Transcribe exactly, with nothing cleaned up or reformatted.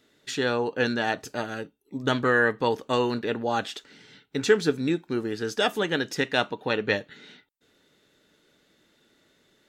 show and that uh, number of both owned and watched in terms of Nuke movies is definitely going to tick up quite a bit.